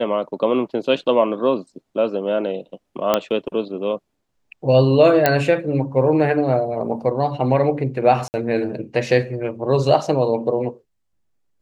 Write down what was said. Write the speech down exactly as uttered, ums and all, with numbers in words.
أنا معاك. وكمان ما تنساش طبعا الرز، لازم يعني معاه شوية رز دول. والله انا شايف المكرونه هنا، مكرونه حمارة ممكن تبقى احسن هنا. انت شايف الرز احسن ولا المكرونه؟